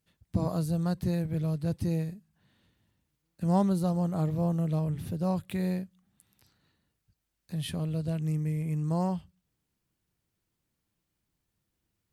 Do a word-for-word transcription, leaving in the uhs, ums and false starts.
با عظمت ولادت امام زمان اروان و له الفدا که انشاءالله در نیمه این ماه